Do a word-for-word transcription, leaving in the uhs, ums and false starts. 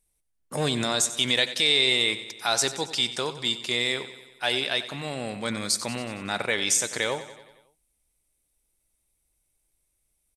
Uy, no, es, y mira que hace poquito vi que hay, hay como, bueno, es como una revista, creo.